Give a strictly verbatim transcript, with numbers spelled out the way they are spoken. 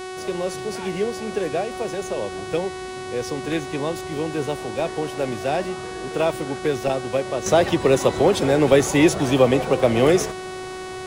Que nós conseguiríamos entregar e fazer essa obra. Então, é, são treze quilômetros que vão desafogar a Ponte da Amizade. O tráfego pesado vai passar aqui por essa ponte, né? Não vai ser exclusivamente para caminhões.